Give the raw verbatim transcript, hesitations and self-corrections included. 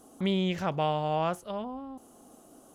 มีค่ะบอสโอ้